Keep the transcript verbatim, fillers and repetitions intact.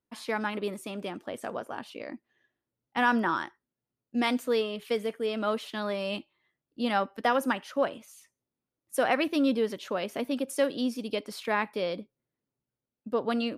year, I'm not going to be in the same damn place I was last year. And I'm not. Mentally, physically, emotionally, you know, but that was my choice. So everything you do is a choice. I think it's so easy to get distracted. But when you